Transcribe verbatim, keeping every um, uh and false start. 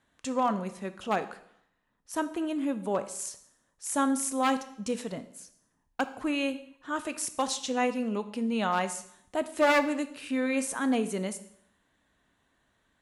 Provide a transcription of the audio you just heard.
drawn with her cloak, something in her voice, some slight diffidence, a queer, half-expostulating look in the eyes that fell with a curious uneasiness.